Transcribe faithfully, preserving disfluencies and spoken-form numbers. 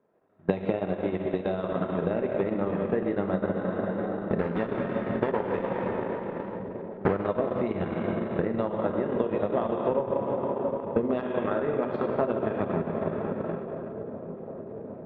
إذا كان فيه ابتلاء ونحو ذلك فإنه يحتاج إلى ماذا؟ إلى جمع طرقه والنظر فيها، فإنه قد ينظر إلى بعض الطرق ثم يحكم عليه ويحصل خلل في حكمه.